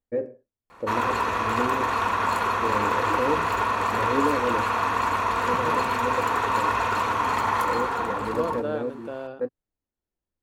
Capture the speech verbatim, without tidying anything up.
طلعت كمية أرقام مهولة غلط. أنا يعني اه مثلا لا يعني لو انت